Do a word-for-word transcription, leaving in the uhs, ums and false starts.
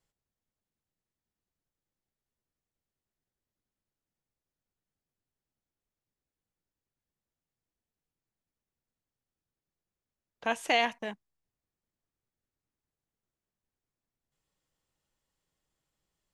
Tá certa.